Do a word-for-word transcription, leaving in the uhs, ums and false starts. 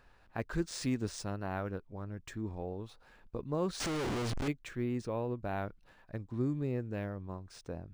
I could see the sun out at one or two holes, but mostly it was big trees all about, and gloomy in there amongst them.